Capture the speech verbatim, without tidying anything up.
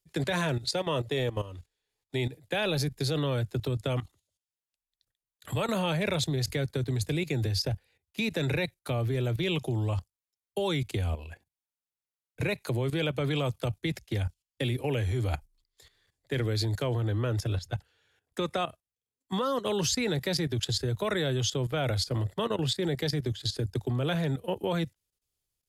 sitten tähän samaan teemaan, niin täällä sitten sanoo, että tuota, vanhaa herrasmieskäyttäytymistä liikenteessä kiitän rekkaa vielä vilkulla oikealle. Rekka voi vieläpä vilauttaa pitkiä, eli ole hyvä. Terveisin Kauhanen Mäntsälästä. Tuota, mä oon ollut siinä käsityksessä, ja korjaa jos se on väärässä, mutta mä oon ollut siinä käsityksessä, että kun mä lähden ohi